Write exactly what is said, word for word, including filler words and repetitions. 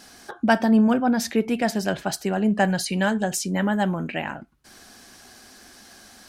Va tenir molt bones crítiques des del Festival Internacional del Cinema de Mont-real.